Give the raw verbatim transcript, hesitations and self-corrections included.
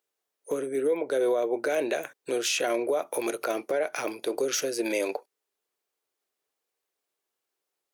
Orubiri rw'omugabe wa Buganda nirushangwa omuri Kampala aha mutwe gw'orushozi Mengo.